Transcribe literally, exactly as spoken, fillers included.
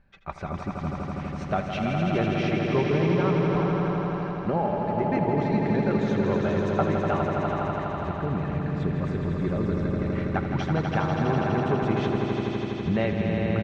A sám si stačí jen šikovnej nápad. No, kdyby Bouzík nebyl surovec a vytápák, řekl Mirek, sotva se pozbíral ze země, tak už jsme dávno na něco přišli. Nevím.